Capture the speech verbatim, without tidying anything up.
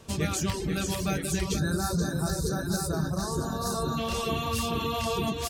یک جمله بود ذکر لب حضرت زهرا